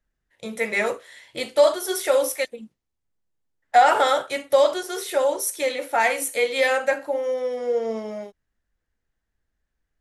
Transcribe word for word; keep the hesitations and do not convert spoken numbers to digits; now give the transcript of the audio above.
entendeu? E todos os shows que ele Aham, e todos os shows que ele faz, ele anda com